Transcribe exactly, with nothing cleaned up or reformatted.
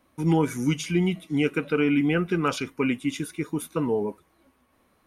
вновь вычленить некоторые элементы наших политических установок.